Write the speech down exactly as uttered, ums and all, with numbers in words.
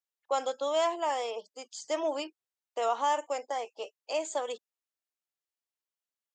Cuando tú veas la de Stitch the Movie, te vas a dar cuenta de que esa